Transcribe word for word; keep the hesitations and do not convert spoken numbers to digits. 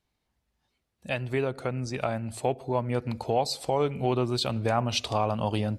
Entweder können sie einen vorprogrammierten Kurs folgen oder sich an Wärmestrahlern orientieren.